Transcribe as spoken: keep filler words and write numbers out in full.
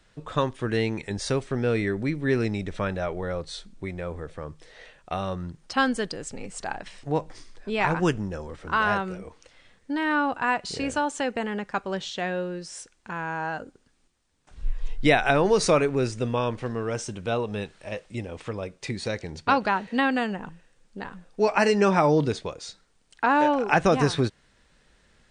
comforting and so familiar. We really need to find out where else we know her from. Um, Tons of Disney stuff. Well, yeah. I wouldn't know her from that, um, though. No, uh, she's yeah. also been in a couple of shows. Uh, yeah, I almost thought it was the mom from Arrested Development, at, you know, for like two seconds. But... Oh, God. No, no, no. No. Well, I didn't know how old this was. Oh, I, I thought yeah. this was...